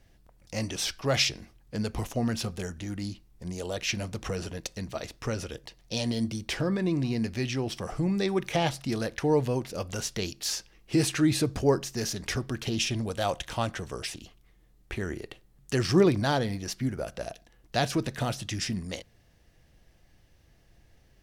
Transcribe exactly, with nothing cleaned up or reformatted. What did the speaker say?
and discretion in the performance of their duty in the election of the president and vice president, and in determining the individuals for whom they would cast the electoral votes of the states. History supports this interpretation without controversy. Period. There's really not any dispute about that. That's what the Constitution meant.